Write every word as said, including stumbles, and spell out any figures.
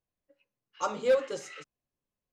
I'm here with this